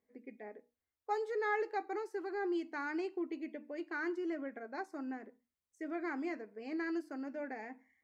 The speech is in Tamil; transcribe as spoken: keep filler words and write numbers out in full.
எடுத்துக்கிட்டாரு. கொஞ்ச நாளுக்கு அப்புறம் சிவகாமியை தானே கூட்டிக்கிட்டு போய் காஞ்சியில விடுறதா சொன்னாரு. சிவகாமி அதை வேணான்னு சொன்னதோட